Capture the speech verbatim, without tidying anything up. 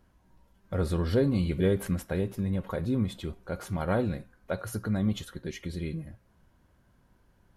Разоружение является настоятельной необходимостью как с моральной, так и с экономической точки зрения.